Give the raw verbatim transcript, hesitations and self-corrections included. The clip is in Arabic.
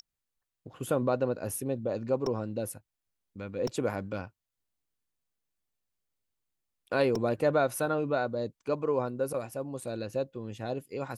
وخصوصا بعد ما اتقسمت بقت جبر وهندسة، ما بقتش بحبها. ايوه، وبعد كده بقى في ثانوي بقى بقت جبر وهندسة وحساب مثلثات ومش عارف ايه،